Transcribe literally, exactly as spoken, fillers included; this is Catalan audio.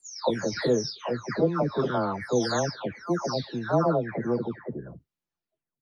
El tercer, el Suprem va tornar a fer una acta expressa matisada a l'anterior doctrina.